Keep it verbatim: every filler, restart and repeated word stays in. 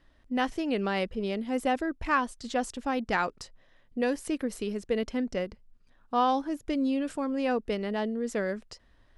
Nothing, in my opinion, has ever passed to justify doubt. No secrecy has been attempted. All has been uniformly open and unreserved.